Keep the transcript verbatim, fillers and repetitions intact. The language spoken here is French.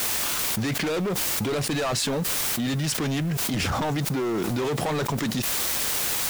des clubs, de la fédération. Il est disponible, il a envie de, de reprendre la compétition.